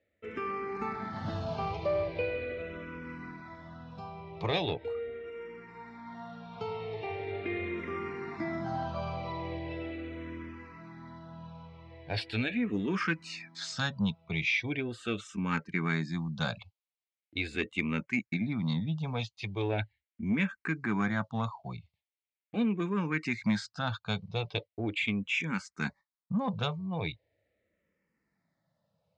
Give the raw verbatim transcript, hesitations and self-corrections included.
Пролог. Остановив лошадь, всадник прищурился, всматриваясь вдаль. Из-за темноты и ливня видимость была, мягко говоря, плохой. Он бывал в этих местах когда-то очень часто, но давно.